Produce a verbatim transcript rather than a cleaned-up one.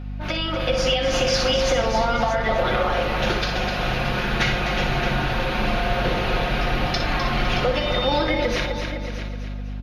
It's the Embassy Suites in Lombard, Illinois. Look at, we'll look at this.